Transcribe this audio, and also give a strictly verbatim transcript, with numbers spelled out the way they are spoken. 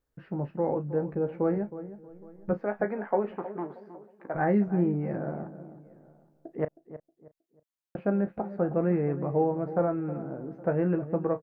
مش مشروع قدام كده شوية، بس محتاجين نحوش له فلوس. كان عايزني آه، يعني عشان نفتح صيدلية، يبقى هو مثلا نستغل الخبرة